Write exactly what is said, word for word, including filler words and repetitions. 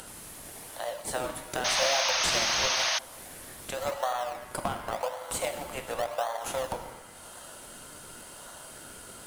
Đấy, sau chúng ta sẽ bấm chén luôn nha. Trường hợp mà các bạn mà bấm chén không kịp thì bạn vào hồ sơ